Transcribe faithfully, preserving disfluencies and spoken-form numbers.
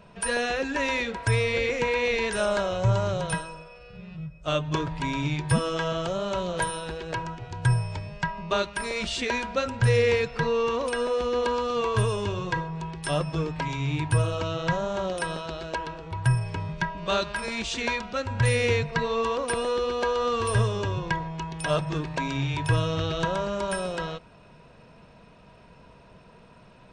जल फेरा अब की बार बख्श बंदे को अब की बार बख्श बंदे को अब की बार।